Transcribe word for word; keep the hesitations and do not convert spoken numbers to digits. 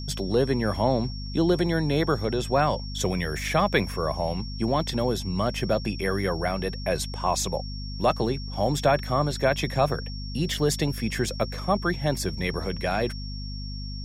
just live in your home, you'll live in your neighborhood as well. So when you're shopping for a home, you want to know as much about the area around it as possible. Luckily, Homes dot com has got you covered. Each listing features a comprehensive neighborhood guide